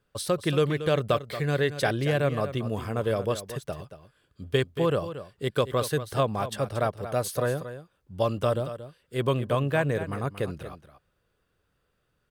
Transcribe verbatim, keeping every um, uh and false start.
ଦଶ କିଲୋମିଟର ଦକ୍ଷିଣରେ ଚାଲିୟାର ନଦୀ ମୁହାଣରେ ଅବସ୍ଥିତ ବେପୋର ଏକ ପ୍ରସିଦ୍ଧ ମାଛଧରା ପୋତାଶ୍ରୟ, ବନ୍ଦର ଏବଂ ଡଙ୍ଗା ନିର୍ମାଣ କେନ୍ଦ୍ର ।